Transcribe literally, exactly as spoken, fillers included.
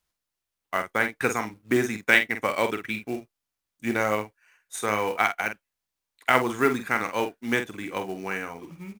I think 'cause I'm busy thinking for other people, you know? So I I I was really kinda o mentally overwhelmed. Mhm.